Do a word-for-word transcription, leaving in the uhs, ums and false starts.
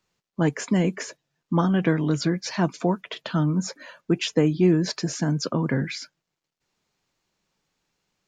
Like snakes, monitor lizards have forked tongues which they use to sense odors.